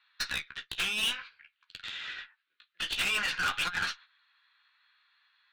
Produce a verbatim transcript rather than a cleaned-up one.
plastic. The chain, the chain is not plastic.